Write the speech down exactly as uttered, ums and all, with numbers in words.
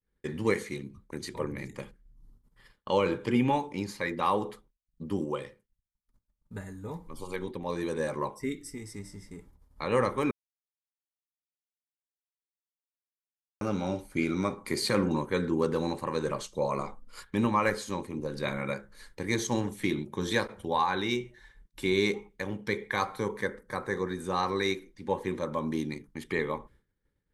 E due film Ok, principalmente. Allora, il primo, Inside Out due. bello. Non so se hai avuto modo di vederlo. Sì, sì, sì, sì, sì. Allora, quello è un film che sia l'uno che il due devono far vedere a scuola. Meno male che ci sono film del genere, perché sono film così attuali che è un peccato che- categorizzarli tipo film per bambini. Mi spiego?